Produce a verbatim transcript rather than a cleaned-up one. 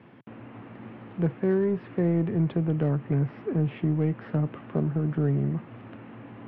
The fairies fade into the darkness as she wakes up from her dream.